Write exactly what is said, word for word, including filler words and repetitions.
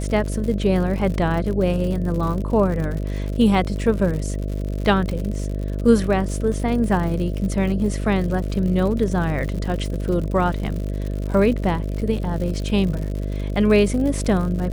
footsteps of the jailer had died away in the long corridor he had to traverse. Dantes, whose restless anxiety concerning his friend left him no desire to touch the food brought him, hurried back to the abbe's chamber, and raising the stone by